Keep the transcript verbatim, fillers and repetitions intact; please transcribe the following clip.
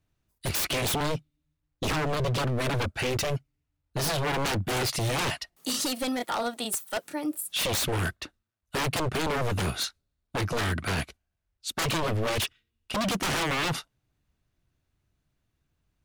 Excuse me? You want me to get rid of a painting? This is one of my best yet. Even with all of these footprints? She smirked. I can paint over those. I glared back. Speaking of which, can you get the hell off?